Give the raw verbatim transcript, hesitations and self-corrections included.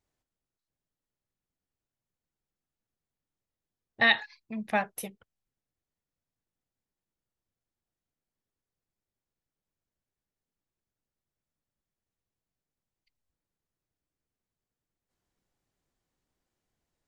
Eh, infatti.